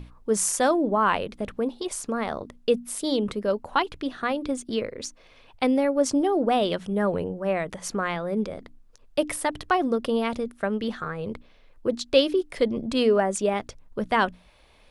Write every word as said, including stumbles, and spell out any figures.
was so wide that when he smiled, it seemed to go quite behind his ears, and there was no way of knowing where the smile ended, except by looking at it from behind, which Davy couldn't do as yet without